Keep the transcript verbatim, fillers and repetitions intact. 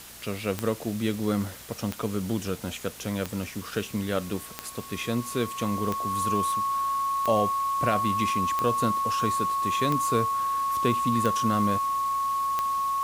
że w roku ubiegłym początkowy budżet na świadczenia wynosił sześć miliardów sto tysięcy, w ciągu roku wzrósł o prawie dziesięć procent, o sześćset tysięcy. W tej chwili zaczynamy